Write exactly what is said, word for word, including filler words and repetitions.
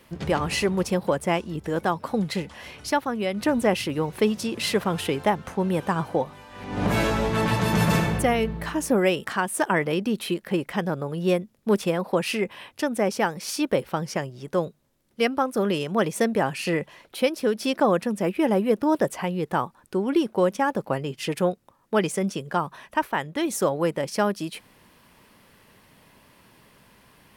表示目前火灾已得到控制，消防员正在使用飞机释放水弹扑灭大火。在卡索瑞卡斯尔雷地区可以看到浓烟，目前火势正在向西北方向移动。联邦总理莫里森表示，全球机构正在越来越多地参与到独立国家的管理之中。莫里森警告，他反对所谓的消极权。